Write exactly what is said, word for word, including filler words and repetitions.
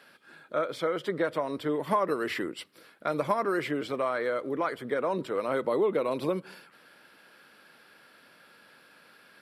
uh, so as to get on to harder issues. And the harder issues that I uh, would like to get onto, and I hope I will get onto them,